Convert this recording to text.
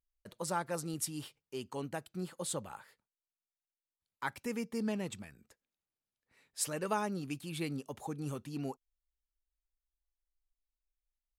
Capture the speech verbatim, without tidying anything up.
o zákaznících i kontaktních osobách. Activity management. Sledování vytížení obchodního týmu